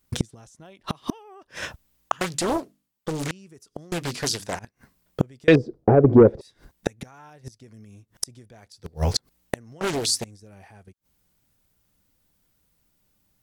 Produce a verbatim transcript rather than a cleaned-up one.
Yankees last night. Ha-ha! I don't believe it's only because of that, but because I have a gift that God has given me to give back to the world. And one of those things that I have